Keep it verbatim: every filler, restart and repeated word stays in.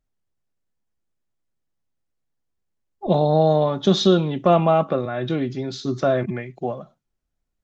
哦，就是你爸妈本来就已经是在美国了。